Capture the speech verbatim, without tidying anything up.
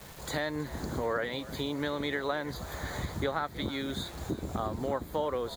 ten or an eighteen millimeter lens, you'll have to use uh, more photos